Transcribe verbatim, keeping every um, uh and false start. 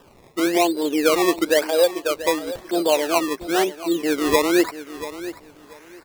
ایمان بازیگرانی که در حیات داستان میتونن برای ما میتونن این بازیگرانی